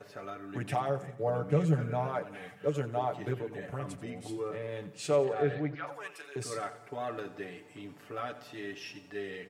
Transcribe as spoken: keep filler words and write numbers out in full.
retire from work. Those are not those are not biblical principles. And so as we go into this